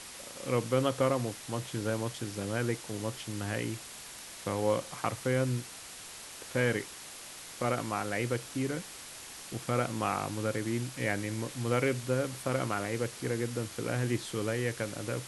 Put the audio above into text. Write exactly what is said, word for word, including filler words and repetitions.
ربنا كرمه في ماتش زي ماتش الزمالك وماتش النهائي، فهو حرفيا فارق، فرق مع لعيبة كتيرة وفرق مع مدربين. يعني الم- المدرب ده فرق مع لعيبة كتيرة جدا في الأهلي. السولية كان أداء